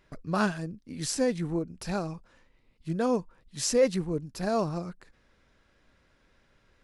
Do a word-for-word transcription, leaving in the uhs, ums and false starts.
Mine, you said you wouldn't tell. You know, you said you wouldn't tell, Huck.